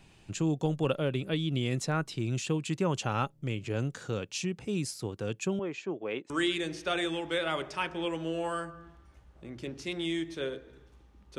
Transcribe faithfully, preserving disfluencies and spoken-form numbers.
处公布了二零二一年家庭收支调查，每人可支配所得中位数为 Read and study a little bit. I would type a little more and continue to